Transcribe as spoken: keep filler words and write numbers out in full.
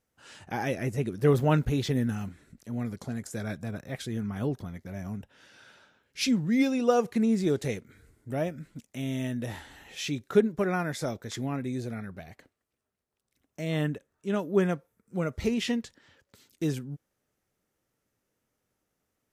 I, I think it, there was one patient in um in one of the clinics that I, that I, actually in my old clinic that I owned. She really loved kinesio tape, right? And she couldn't put it on herself because she wanted to use it on her back. And you know, when a when a patient is